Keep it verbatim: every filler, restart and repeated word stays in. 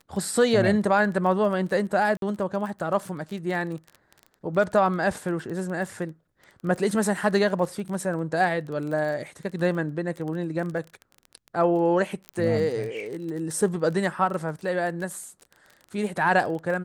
خصوصيه، لان انت بقى انت موضوع ما انت انت قاعد وانت وكام واحد تعرفهم اكيد يعني، وباب طبعا مقفل وش ازاز مقفل، ما تلاقيش مثلا حد جاي يخبط فيك مثلا وانت قاعد، ولا احتكاك دايما بينك وبين اللي جنبك، او ريحه الصيف بيبقى الدنيا حر فبتلاقي بقى الناس في ريحه عرق وكلام